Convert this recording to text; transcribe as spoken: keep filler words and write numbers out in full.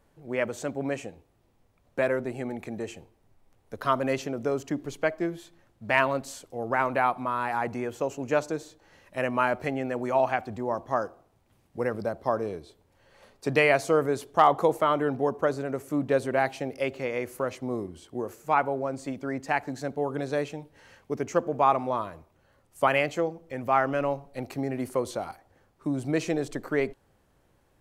We have a simple mission: better the human condition. The combination of those two perspectives balance or round out my idea of social justice, and in my opinion that we all have to do our part, whatever that part is. Today I serve as proud co-founder and board president of Food Desert Action, aka Fresh Moves. We're a five oh one c three tax-exempt organization with a triple bottom line: financial, environmental, and community foci, whose mission is to create